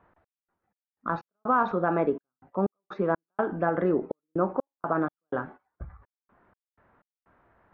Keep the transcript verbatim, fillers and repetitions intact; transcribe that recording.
Es troba a Sud-amèrica: conca occidental del riu Orinoco a Veneçuela.